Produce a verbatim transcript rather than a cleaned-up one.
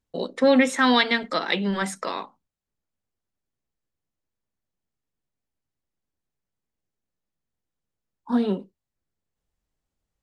お、トールさんは何かありますか？はい。